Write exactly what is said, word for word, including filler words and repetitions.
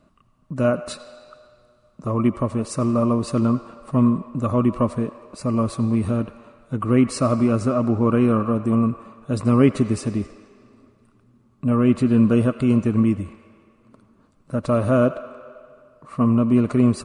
that the Holy Prophet sallallahu alaihi wasallam, from the Holy Prophet sallallahu alaihi wasallam, we heard a great Sahabi as Abu Hurairah radhiyallahu anhu has narrated this hadith, narrated in Bayhaqi and Tirmidhi, that I heard from Nabi al-Kareem